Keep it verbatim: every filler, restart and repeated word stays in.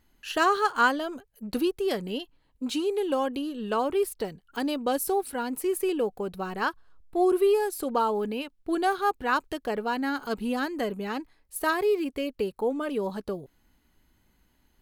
શાહ આલમ દ્વિતીયને જીન લો D Lauriston અને બસો ફ્રાન્સીસી લોકો દ્વારા પૂર્વીય સુબાઓને પુનઃપ્રાપ્ત કરવાના અભિયાન દરમિયાન સારી રીતે ટેકો મળ્યો હતો.